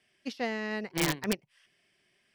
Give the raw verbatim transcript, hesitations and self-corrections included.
and mm. I mean,